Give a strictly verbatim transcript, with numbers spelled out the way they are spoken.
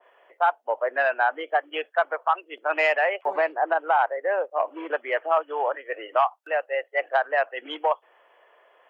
ครับบ่เป็นนั่นน่ะมีการยึดกันไปฟังสิข้างในได้บ่แม่นอันนั้นล่ะได้เด้อเพราะมีระเบียบเฮาอยู่อันนี้ก็ดีเนาะแล้วแต่แจ้งกันแล้วแต่มีบ่